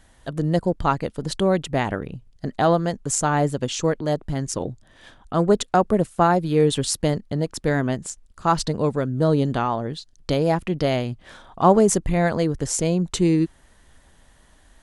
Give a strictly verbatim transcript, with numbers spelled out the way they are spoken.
of the nickel pocket for the storage battery, an element the size of a short lead pencil, on which upward of five years were spent in experiments costing over a million dollars, day after day, always apparently with the same tube